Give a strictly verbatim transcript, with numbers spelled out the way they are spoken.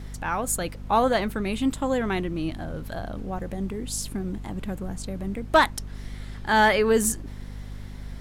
spouse. Like, all of that information totally reminded me of uh, waterbenders from Avatar: The Last Airbender. But uh, it was